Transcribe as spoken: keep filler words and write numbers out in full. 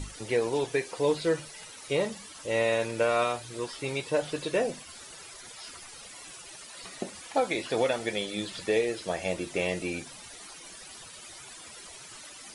get a little bit closer in, and uh, you'll see me test it today. Okay, so what I'm going to use today is my handy dandy